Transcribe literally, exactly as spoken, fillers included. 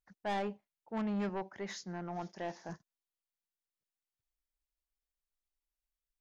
maatskippij koene je wol kristenen oantreffe.